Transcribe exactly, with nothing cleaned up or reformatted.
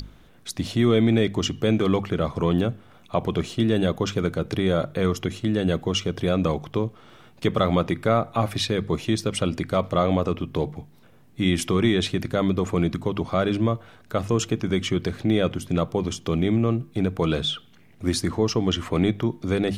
Στοιχείο έμεινε είκοσι πέντε ολόκληρα χρόνια, από το χίλια εννιακόσια δεκατρία έως το χίλια εννιακόσια τριάντα οκτώ, και πραγματικά άφησε εποχή στα ψαλτικά πράγματα του τόπου. Οι ιστορίες σχετικά με το φωνητικό του χάρισμα, καθώς και τη δεξιοτεχνία του στην απόδοση των ύμνων, είναι πολλές. Δυστυχώς όμως η φωνή του δεν έχει